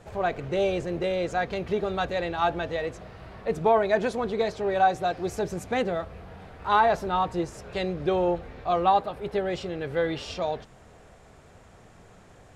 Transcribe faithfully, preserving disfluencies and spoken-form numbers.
for like days and days. I can click on material and add material. It's, it's boring. I just want you guys to realize that with Substance Painter, I, as an artist, can do a lot of iteration in a very short